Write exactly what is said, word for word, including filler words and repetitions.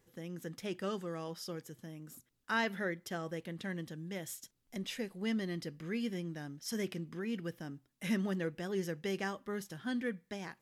things and take over all sorts of things. I've heard tell they can turn into mist and trick women into breathing them so they can breed with them. And when their bellies are big, outburst a hundred bats.